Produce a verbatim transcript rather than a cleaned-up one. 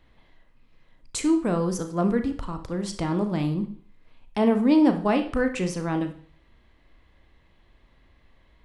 two rows of Lombardy poplars down the lane, and a ring of white birches around a